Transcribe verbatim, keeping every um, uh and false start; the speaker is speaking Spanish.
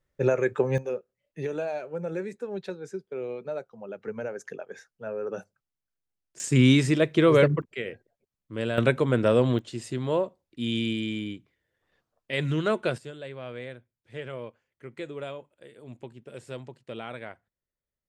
Te la recomiendo. Yo la bueno, la he visto muchas veces, pero nada como la primera vez que la ves, la verdad. Sí, sí la quiero Está ver muy porque buena. me la han recomendado muchísimo, y en una ocasión la iba a ver, pero creo que dura, eh, un poquito, está un poquito larga.